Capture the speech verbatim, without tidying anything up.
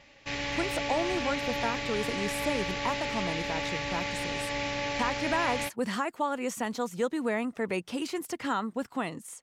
Quince only works with factories that use safe and ethical manufacturing practices. Pack your bags with high-quality essentials you'll be wearing for vacations to come with Quince.